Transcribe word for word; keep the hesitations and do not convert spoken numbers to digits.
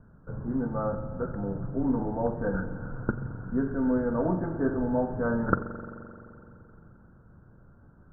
именно этому умному молчанию. Если мы научимся этому молчанию,